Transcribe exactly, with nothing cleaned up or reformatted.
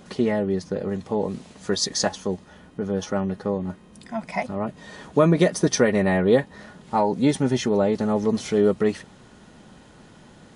key areas that are important for a successful reverse round a corner. Okay. All right. When we get to the training area, I'll use my visual aid and I'll run through a brief